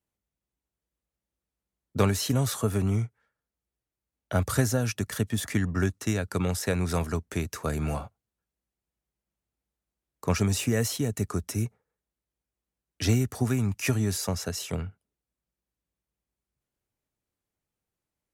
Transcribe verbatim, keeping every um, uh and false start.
Dans le silence revenu, un présage de crépuscule bleuté a commencé à nous envelopper, toi et moi. Quand je me suis assis à tes côtés, j'ai éprouvé une curieuse sensation.